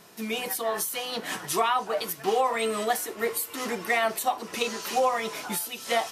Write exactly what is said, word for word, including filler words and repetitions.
To me it's all the same. Draw where it's boring unless it rips through the ground, talking pavement flooring. You sleep that